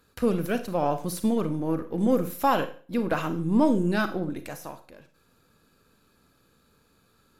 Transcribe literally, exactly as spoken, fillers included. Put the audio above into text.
pulvret var hos mormor och morfar gjorde han många olika saker.